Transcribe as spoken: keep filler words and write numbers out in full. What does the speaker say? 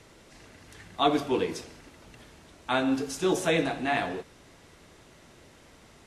I was bullied, and still saying that now.